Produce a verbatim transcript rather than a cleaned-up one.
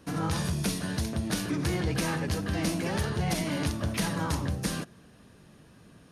You really gotta go think of it. Come on.